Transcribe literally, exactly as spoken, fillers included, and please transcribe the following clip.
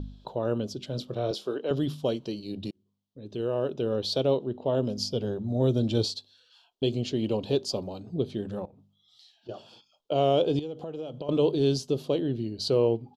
requirements that transport has for every flight that you do. Right? There are there are set out requirements that are more than just making sure you don't hit someone with your drone. Yeah. Uh, the other part of that bundle is the flight review. So